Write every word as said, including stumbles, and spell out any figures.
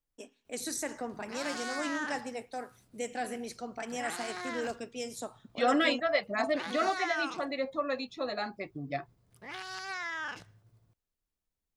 Eso es ser compañera. Yo no voy nunca al director detrás de mis compañeras a decirle lo que pienso. Yo no he ido detrás de... Yo lo que le he dicho al director lo he dicho delante tuya.